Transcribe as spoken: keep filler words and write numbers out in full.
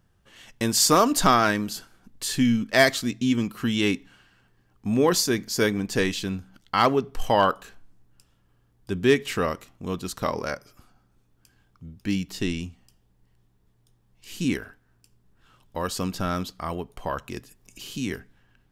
And sometimes to actually even create more seg segmentation, I would park the big truck, we'll just call that B T, here. Or sometimes I would park it here.